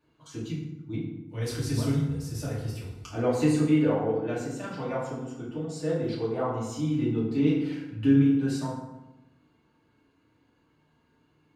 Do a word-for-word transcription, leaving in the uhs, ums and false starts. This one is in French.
Ce type, oui. Ouais, est-ce que c'est ouais. solide? C'est ça la question. Alors c'est solide. Alors là c'est simple, je regarde ce mousqueton, Seb, et je regarde ici, il est noté deux mille deux cents.